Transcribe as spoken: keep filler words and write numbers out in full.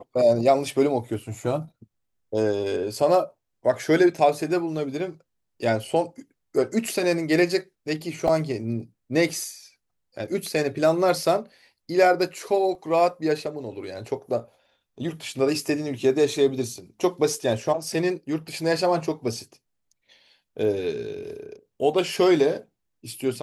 Yani yanlış bölüm okuyorsun şu an. Ee, sana bak şöyle bir tavsiyede bulunabilirim. Yani son üç senenin gelecekteki şu anki next yani üç sene planlarsan ileride çok rahat bir yaşamın olur yani. Çok da yurt dışında da istediğin ülkede yaşayabilirsin. Çok basit yani şu an senin yurt dışında yaşaman çok basit. Ee, o da şöyle istiyorsan